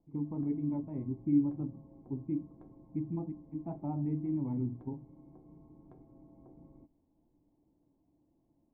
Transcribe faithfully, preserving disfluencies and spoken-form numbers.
के ऊपर बैटिंग करता है, उसकी मतलब उसकी किस्मत इतना साथ देती है ना भाई उसको।